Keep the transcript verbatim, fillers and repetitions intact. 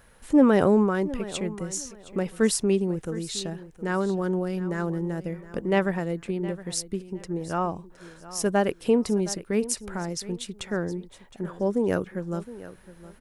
Often in my own mind pictured this, my first meeting with Alicia, now in one way, now in another, but never had I dreamed of her speaking to me at all, so that it came to me as a great surprise when she turned, and holding out her love